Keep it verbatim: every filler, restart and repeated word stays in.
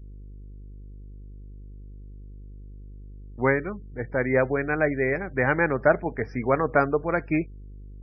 Bueno, estaría buena la idea. Déjame anotar porque sigo anotando por aquí.